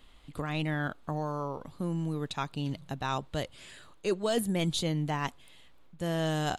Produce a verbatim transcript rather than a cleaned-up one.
Greiner or whom we were talking about, but it was mentioned that the